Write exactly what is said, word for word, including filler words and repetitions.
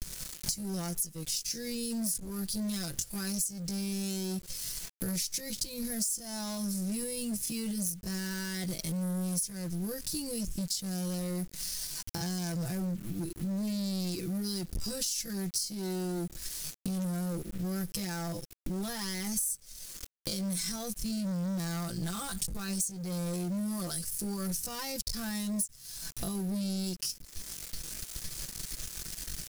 to lots of extremes, working out twice a day, restricting herself, viewing food as bad, and when we started working with each other, um, I, we really pushed her to, you know, work out less in a healthy amount, not twice a day, more like four or five times a week.